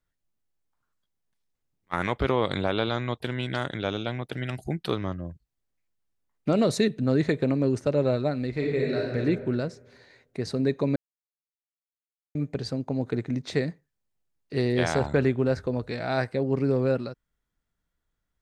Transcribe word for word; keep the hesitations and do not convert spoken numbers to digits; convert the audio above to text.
Mano, pero en La La Land no termina, en La La Land no terminan juntos, mano. No, no, sí, no dije que no me gustara La La Land, me dije que las películas que son de comedia siempre son como que el cliché, eh, esas Ya. películas como que, ah, qué aburrido verlas.